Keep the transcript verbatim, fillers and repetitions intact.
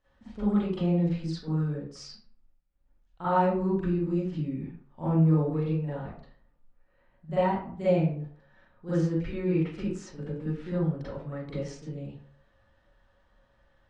thought again of his words, "I will be with you on your wedding night." That then was the period fixed for the fulfillment of my destiny.